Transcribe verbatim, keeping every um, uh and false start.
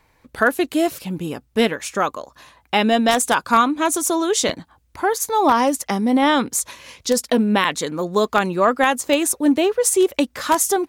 Perfect gift can be a bitter struggle. M M S dot com has a solution. Personalized M and M's. Just imagine the look on your grad's face when they receive a custom